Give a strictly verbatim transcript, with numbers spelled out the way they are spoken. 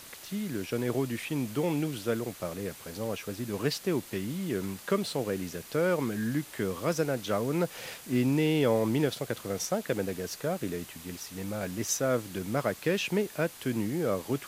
Le jeune héros du film dont nous allons parler à présent a choisi de rester au pays. Comme son réalisateur, Luc Razanadjaone est né en mille neuf cent quatre-vingt-cinq à Madagascar. Il a étudié le cinéma à l'E S A V de Marrakech, mais a tenu à retourner